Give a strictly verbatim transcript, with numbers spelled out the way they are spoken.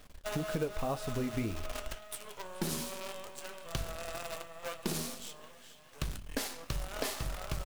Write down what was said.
Who could it possibly be?